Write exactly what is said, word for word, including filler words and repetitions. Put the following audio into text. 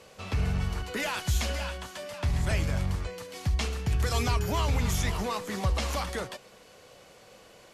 Biatch, Vader. You better not run when you see Grumpy, motherfucker.